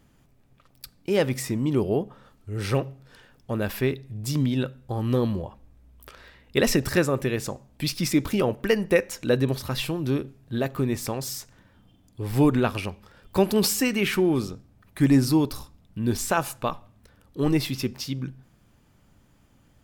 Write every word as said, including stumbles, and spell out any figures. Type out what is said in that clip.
Et avec ces mille euros, Jean en a fait dix mille en un mois. Et là, c'est très intéressant, puisqu'il s'est pris en pleine tête la démonstration de la connaissance vaut de l'argent. Quand on sait des choses que les autres ne savent pas, on est susceptible